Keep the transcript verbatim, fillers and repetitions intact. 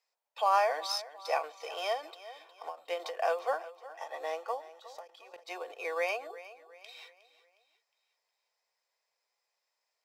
pliers down at the end. I'm going to bend it over at an angle, just like you would do an earring.